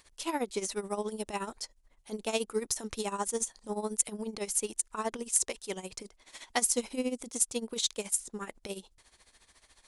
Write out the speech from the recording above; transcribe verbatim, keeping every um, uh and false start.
Carriages were rolling about, and gay groups on piazzas, lawns, and window seats idly speculated as to who the distinguished guests might be.